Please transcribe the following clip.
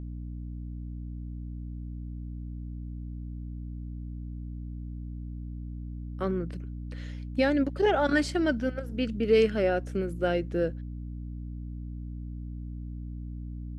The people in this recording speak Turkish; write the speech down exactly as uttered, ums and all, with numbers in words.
Anladım. Yani bu kadar anlaşamadığınız bir birey hayatınızdaydı.